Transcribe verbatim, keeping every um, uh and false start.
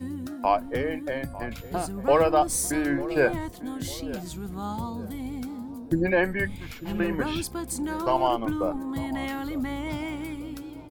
Orada bir ülke. Bugün en büyük suçluymuş zamanında.